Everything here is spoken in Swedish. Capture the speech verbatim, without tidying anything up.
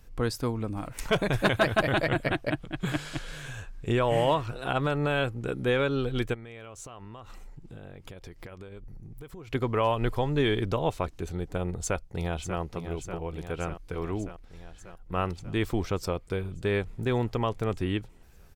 på i stolen här. Ja, men det är väl lite mer av samma kan jag tycka. Det, det fortsätter gå bra. Nu kom det ju idag faktiskt en liten sättning här som jag antar beror på lite ränte och ro. Men det är fortsatt så att det, det, det är ont om alternativ.